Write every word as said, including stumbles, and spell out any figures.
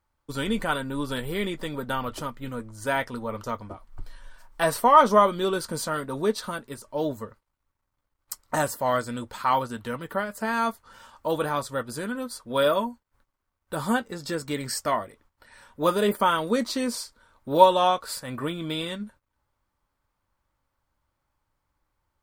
or any kind of news and hear anything with Donald Trump, you know exactly what I'm talking about. As far as Robert Mueller is concerned, the witch hunt is over. As far as the new powers the Democrats have over the House of Representatives, well, the hunt is just getting started. Whether they find witches, warlocks, and green men,